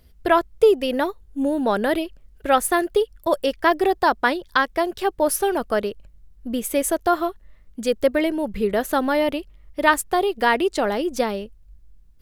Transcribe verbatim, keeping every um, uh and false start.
ପ୍ରତିଦିନ ମୁଁ ମନରେ ପ୍ରଶାନ୍ତି ଓ ଏକାଗ୍ରତା ପାଇଁ ଆକାଂକ୍ଷା ପୋଷଣ କରେ, ବିଶେଷତଃ ଯେତେବେଳେ ମୁଁ ଭିଡ଼ ସମୟରେ ରାସ୍ତାରେ ଗାଡ଼ି ଚଳାଇ ଯାଏ।